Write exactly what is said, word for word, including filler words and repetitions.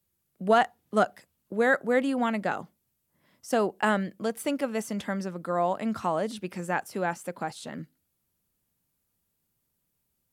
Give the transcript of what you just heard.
what, look, where where do you want to go? So um, let's think of this in terms of a girl in college, because that's who asked the question.